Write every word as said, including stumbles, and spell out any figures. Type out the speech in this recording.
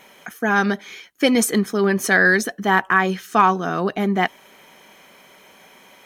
from fitness influencers that I follow and that